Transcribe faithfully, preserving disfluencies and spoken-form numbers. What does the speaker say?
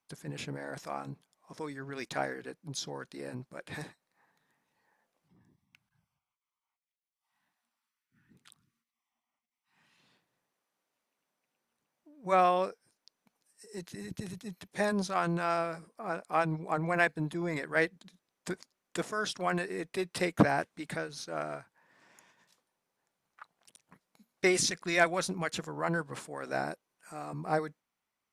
to finish a marathon, although you're really tired and sore at the end. But well, it, it, it, it depends on, uh, on on on when I've been doing it, right? The, the first one, it, it did take that because uh, basically I wasn't much of a runner before that. Um, I would